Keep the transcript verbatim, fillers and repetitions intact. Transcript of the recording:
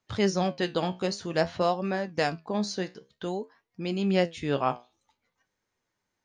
présente donc sous la forme d'un concerto miniature.